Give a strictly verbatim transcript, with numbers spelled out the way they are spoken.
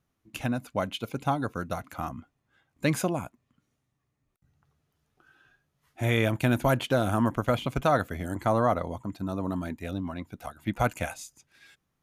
kenneth wedge the photographer dot com. Thanks a lot. Hey, I'm Kenneth Wedge. I'm a professional photographer here in Colorado. Welcome to another one of my daily morning photography podcasts.